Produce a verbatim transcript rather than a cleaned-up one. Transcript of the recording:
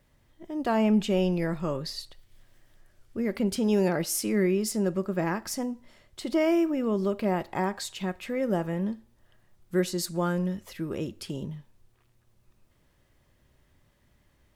And I am Jane, your host. We are continuing our series in the book of Acts, and today we will look at Acts chapter eleven, verses one through eighteen.